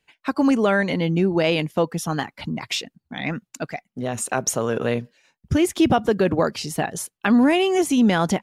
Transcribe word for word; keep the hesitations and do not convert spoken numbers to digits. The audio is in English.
how can we learn in a new way and focus on that connection, right? Okay. Yes, absolutely. Please keep up the good work, she says. I'm writing this email to